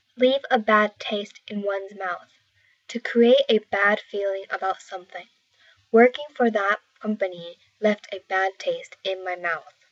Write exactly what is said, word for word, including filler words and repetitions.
leave a bad taste in one's mouth, to create a bad feeling about something. Working for that company left a bad taste in my mouth.